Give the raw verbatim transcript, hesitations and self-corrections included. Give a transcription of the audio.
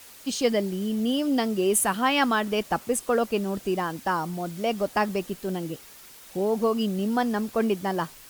ವಿಷಯದಲ್ಲಿ ನೀವ್ ನಂಗೆ ಸಹಾಯ ಮಾಡ್ದೆ ತಪ್ಪಿಸ್ಕೊಳೋಕೆ ನೋಡ್ತೀರಾ ಅಂತ ಮೊದ್ಲೇ ಗೊತ್ತಾಗ್ಬೇಕಿತ್ತು ನಂಗೆ. ಹೋಗ್ಹೋಗಿ ನಿಮ್ಮನ್ ನಂಬ್ಕೊಂಡಿದ್ನಲ್ಲ.